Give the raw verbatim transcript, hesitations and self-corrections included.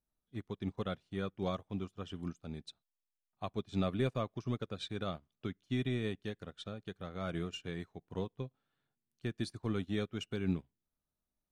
υπό την χωραρχία του άρχοντος Θρασιβούλου Στανίτσα. Από τη συναυλία θα ακούσουμε κατά σειρά το «Κύριε και έκραξα» και «Κραγάριο» σε ήχο πρώτο και τη στιχολογία του Εσπερινού.